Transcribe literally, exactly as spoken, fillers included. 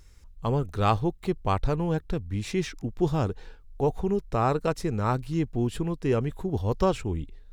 আমার গ্রাহককে পাঠানো একটা বিশেষ উপহার কখনো তাঁর কাছে না গিয়ে পৌঁছনোতে আমি খুব হতাশ হই।